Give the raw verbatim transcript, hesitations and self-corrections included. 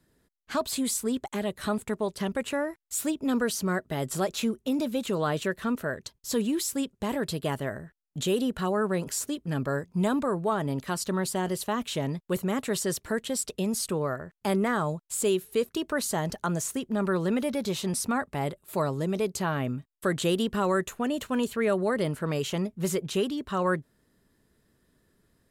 Helps you sleep at a comfortable temperature? Sleep Number Smart Beds let you individualize your comfort, so you sleep better together. J D Power ranks Sleep Number number one in customer satisfaction with mattresses purchased in-store. And now, save fifty percent on the Sleep Number Limited Edition Smart Bed for a limited time. For J D Power twenty twenty-three award information, visit J D Power.